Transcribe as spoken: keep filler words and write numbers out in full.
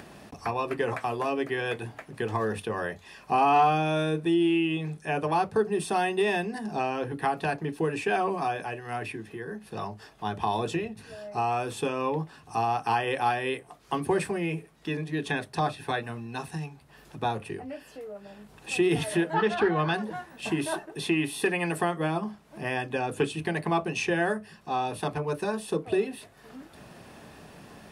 I love a good. I love a good, a good horror story. Uh, the uh, the last person who signed in, uh, who contacted me for the show, I, I didn't realize you were here, so my apology. Uh, so uh, I I unfortunately didn't get a chance to talk to you, so I know nothing about you. A mystery woman. She's a mystery woman. She's she's sitting in the front row, and uh, so she's going to come up and share uh, something with us. So please.